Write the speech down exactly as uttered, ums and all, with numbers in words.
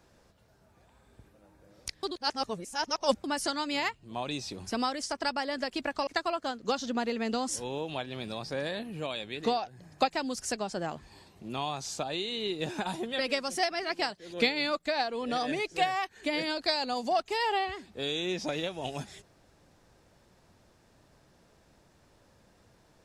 Mas seu nome é? Maurício. Seu Maurício está trabalhando aqui para colocar. Tá colocando? Gosta de Marília Mendonça? Ô, oh, Marília Mendonça é joia, beleza. Go... Qual que é a música que você gosta dela? Nossa, aí... aí minha... Peguei você, mas aquela. Quem eu quero não é, me é. quer, quem eu quero não vou querer. Isso aí é bom.